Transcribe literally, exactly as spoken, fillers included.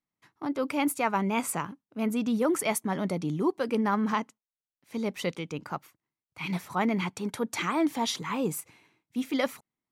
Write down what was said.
Und du kennst ja Vanessa, wenn sie die Jungs erstmal unter die Lupe genommen hat. Philipp schüttelt den Kopf. Deine Freundin hat den totalen Verschleiß. Wie viele Freunde